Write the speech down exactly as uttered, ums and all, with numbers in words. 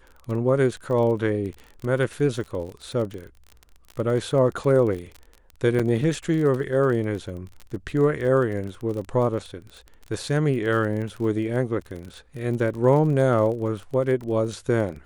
on what is called a metaphysical subject, but I saw clearly that in the history of Arianism, the pure Arians were the Protestants, the semi-Arians were the Anglicans, and that Rome now was what it was then.